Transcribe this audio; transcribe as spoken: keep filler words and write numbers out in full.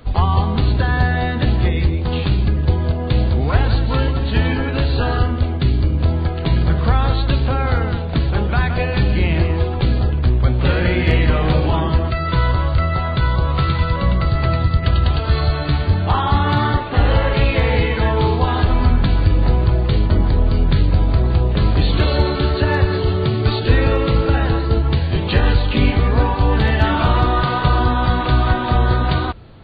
On the standing gauge, westward to the sun, across the Perth and back again, when thirty-eight oh one. On thirty-eight oh one, you stole the test, you're still the best, you just keep rolling on.